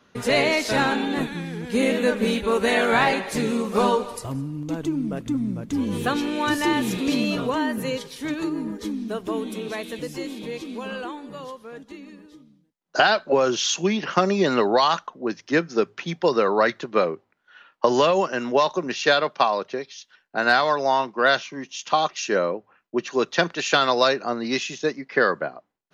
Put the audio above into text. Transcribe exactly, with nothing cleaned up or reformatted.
Give the people their right to vote. Someone asked me, was it true? The voting rights of the district were long overdue. That was Sweet Honey in the Rock with Give the People Their Right to Vote. Hello and welcome to Shadow Politics, an hour-long grassroots talk show which will attempt to shine a light on the issues that you care about.